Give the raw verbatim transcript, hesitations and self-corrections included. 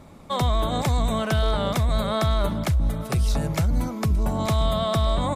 فکر منم با